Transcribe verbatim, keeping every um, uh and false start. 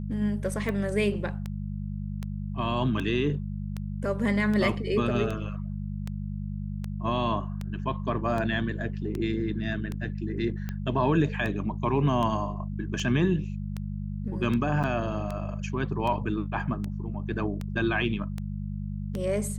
مم، انت صاحب مزاج بقى. اه، امال ايه؟ طب هنعمل اكل طب ايه طيب؟ اه آه، نفكر بقى نعمل اكل ايه، نعمل اكل ايه. طب هقول لك حاجه، مكرونه بالبشاميل، مم. وجنبها شويه رقاق باللحمه المفرومه كده، ودلعيني بقى. يس.